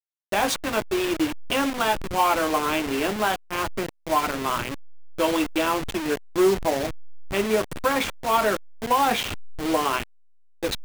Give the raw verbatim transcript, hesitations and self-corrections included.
That's going to be the inlet water line, the inlet half-inch water line going down to your through hole, and your freshwater flush line that's